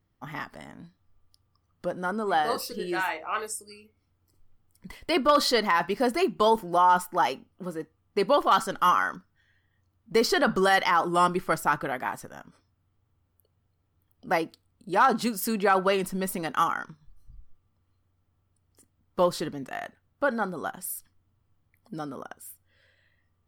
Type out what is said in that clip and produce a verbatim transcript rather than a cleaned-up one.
happen. But nonetheless, they both should have died, honestly. They both should have, because they both lost, like, was it, they both lost an arm. They should have bled out long before Sakura got to them. Like, y'all jutsu'd y'all way into missing an arm. Both should have been dead. But nonetheless. Nonetheless.